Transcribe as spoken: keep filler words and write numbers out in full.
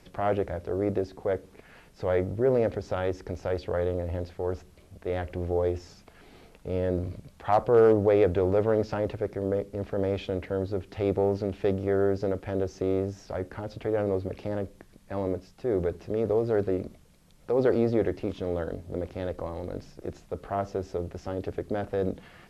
project, I have to read this quick. So I really emphasize concise writing and henceforth the active voice. And proper way of delivering scientific information in terms of tables and figures and appendices. I concentrate on those mechanic elements too, but to me those are the those are easier to teach and learn, the mechanical elements. It's the process of the scientific method,